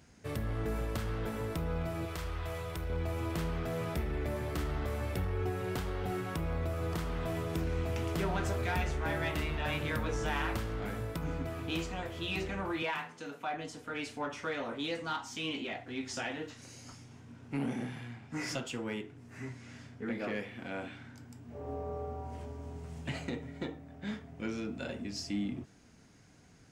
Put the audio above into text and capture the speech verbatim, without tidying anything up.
What's up, guys? Ryan Rand eighty-nine here with Zach. Right. He's gonna he is gonna react to the Five Nights at Freddy's four trailer. He has not seen it yet. Are you excited? Such a wait. Here we okay, go. Uh, what is it that you see?